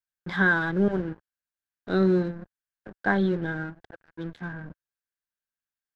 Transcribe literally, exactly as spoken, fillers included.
หานู่น เออ ใกล้อยู่นะ รามอินทรา